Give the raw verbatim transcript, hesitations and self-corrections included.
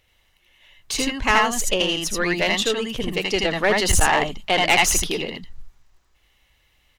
Two palace aides were eventually convicted of regicide and executed.